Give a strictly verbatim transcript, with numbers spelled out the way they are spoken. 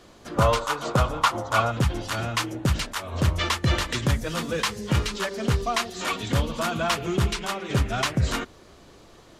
Bosses coming from time to time. Uh-huh. He's making a list, checking the files. He's gonna find out who's naughty and nice.